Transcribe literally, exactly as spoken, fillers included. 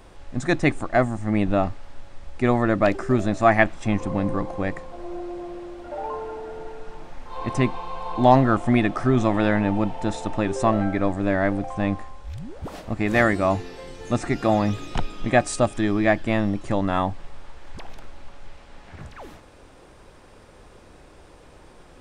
It's gonna take forever for me to get over there by cruising, so I have to change the wind real quick. It'd take longer for me to cruise over there than it would just to play the song and get over there, I would think. Okay, there we go. Let's get going. We got stuff to do. We got Ganon to kill now.